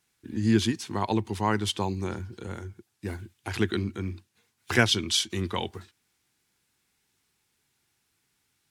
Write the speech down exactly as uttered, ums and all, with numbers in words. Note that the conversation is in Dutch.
hier ziet, waar alle providers dan uh, uh, ja, eigenlijk een, een presence inkopen.